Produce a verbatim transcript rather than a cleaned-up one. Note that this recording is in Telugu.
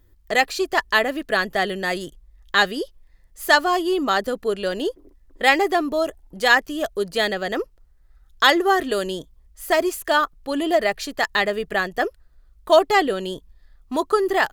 రక్షిత అడవి ప్రాంతాలున్నాయి, అవి సవాయి మాధోపూర్లోని రణథంబోర్ జాతీయ ఉద్యానవనం, అల్వార్లోని సరిస్కా పులుల రక్షిత అడవి ప్రాంతం, కోటాలోని ముకుంద్ర